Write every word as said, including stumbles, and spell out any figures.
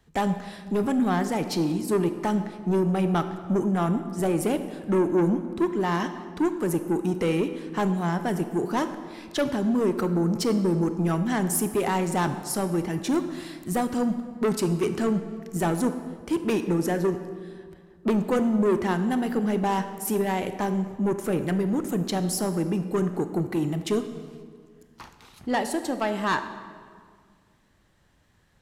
Tăng, nhóm văn hóa giải trí, du lịch tăng như may mặc, mũ nón, giày dép, đồ uống, thuốc lá, thuốc và dịch vụ y tế, hàng hóa và dịch vụ khác. Trong tháng mười có bốn trên mười một nhóm hàng xê pê i giảm so với tháng trước: giao thông, bưu chính viễn thông, giáo dục, thiết bị đồ gia dụng. Bình quân mười tháng năm hai không hai ba, xê pê i tăng một phẩy năm mươi mốt phần trăm so với bình quân của cùng kỳ năm trước. Lãi suất cho vay hạ.